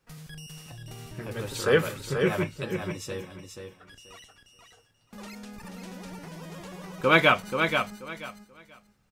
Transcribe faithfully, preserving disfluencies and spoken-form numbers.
I meant to save. Save. I meant to save. I meant to save. I meant to save. Go back up. Go back up. Go back up. Go back up.